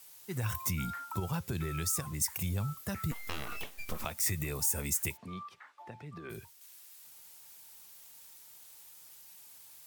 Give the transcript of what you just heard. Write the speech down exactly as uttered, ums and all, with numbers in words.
Et Darty. Pour appeler le service client, tapez un. Pour accéder au service technique, tapez deux.